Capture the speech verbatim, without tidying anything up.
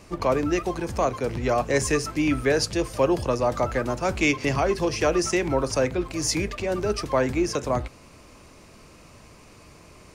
कारिंदे को गिरफ्तार कर लिया। एसएसपी वेस्ट फरूख रजा का कहना था कि निहायत होशियारी से मोटरसाइकिल की सीट के अंदर छुपाई गई सत्रह